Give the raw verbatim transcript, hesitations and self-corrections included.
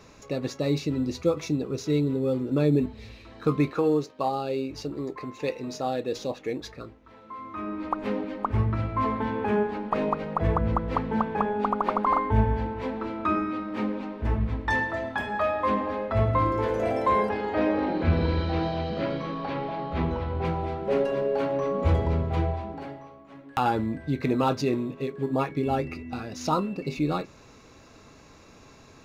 devastation and destruction that we're seeing in the world at the moment could be caused by something that can fit inside a soft drinks can. Um, you can imagine it might be like uh, sand, if you like.